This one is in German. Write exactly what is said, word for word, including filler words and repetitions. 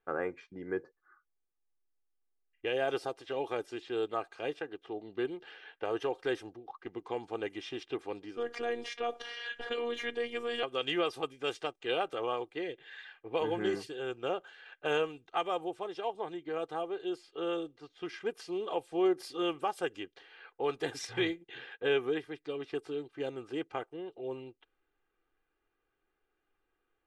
dann eigentlich nie mit. Ja, ja, das hatte ich auch, als ich äh, nach Kreischer gezogen bin. Da habe ich auch gleich ein Buch ge- bekommen von der Geschichte von dieser kleinen Stadt, wo ich mir denke, so, ich habe noch nie was von dieser Stadt gehört, aber okay, warum Mhm. nicht, äh, ne? Ähm, aber wovon ich auch noch nie gehört habe, ist äh, zu schwitzen, obwohl es äh, Wasser gibt. Und deswegen äh, würde ich mich, glaube ich, jetzt irgendwie an den See packen und